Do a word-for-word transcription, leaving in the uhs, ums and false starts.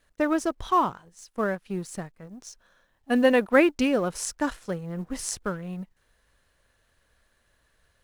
There was a pause for a few seconds, and then a great deal of scuffling and whispering.